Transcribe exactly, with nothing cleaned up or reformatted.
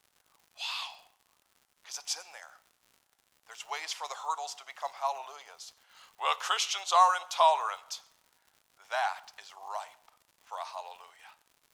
Wow, because it's in there. There's ways for the hurdles to become hallelujahs. Well, Christians are intolerant. That is ripe for a hallelujah.